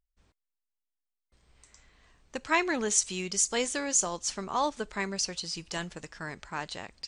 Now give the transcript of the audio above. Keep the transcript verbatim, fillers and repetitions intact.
The primer list view displays the results from all of the primer searches you've done for the current project.